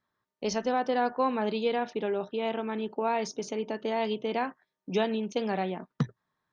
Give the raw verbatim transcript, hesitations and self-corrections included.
Esate baterako, Madrilera Filologia Erromanikoa espezialitatea egitera joan nintzen garaia.